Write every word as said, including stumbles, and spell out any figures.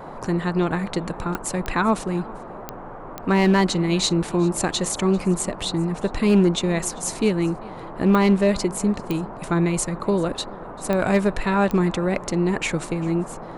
Lachlan had not acted the part so powerfully. My imagination formed such a strong conception of the pain the Jewess was feeling, and my inverted sympathy, if I may so call it, so overpowered my direct and natural feelings,